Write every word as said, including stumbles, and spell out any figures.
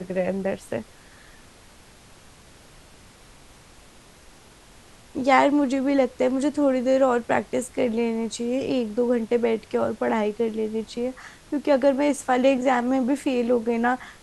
रहे अंदर से। यार मुझे भी लगता है मुझे थोड़ी देर और प्रैक्टिस कर लेनी चाहिए, एक दो घंटे बैठ के और पढ़ाई कर लेनी चाहिए, क्योंकि अगर मैं इस वाले एग्ज़ाम में भी फेल हो गई ना